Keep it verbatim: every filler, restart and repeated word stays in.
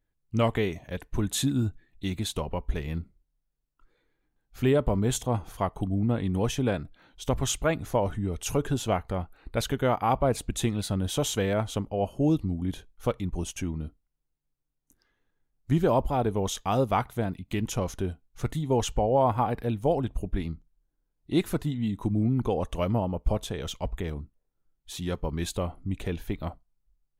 Nok af, at politiet ikke stopper plagen. Flere borgmestre fra kommuner i Nordsjælland står på spring for at hyre tryghedsvagter, der skal gøre arbejdsbetingelserne så svære som overhovedet muligt for indbrudstyvene. Vi vil oprette vores eget vagtværn i Gentofte, fordi vores borgere har et alvorligt problem. Ikke fordi vi i kommunen går og drømmer om at påtage os opgaven, siger borgmester Michael Finger.